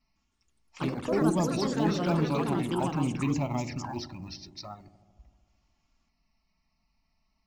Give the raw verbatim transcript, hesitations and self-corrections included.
Die Oktober-Großrundstrecke sollte im Auto mit Winterreifen ausgerüstet sein.